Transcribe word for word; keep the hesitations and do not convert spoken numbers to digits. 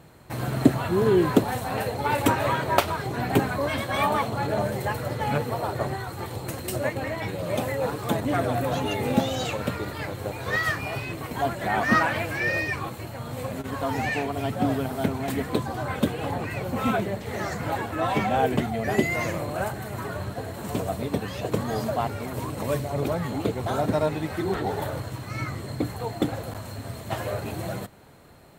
Kita mau ke ngaji belah ngaji ngaji. Dah lebih nyonak. Kami dari mau empat tu. Oh, baru lagi. Lantaran dari kilo.